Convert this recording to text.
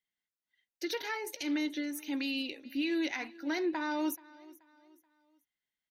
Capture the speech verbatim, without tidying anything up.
Digitized images can be viewed at Glenbow's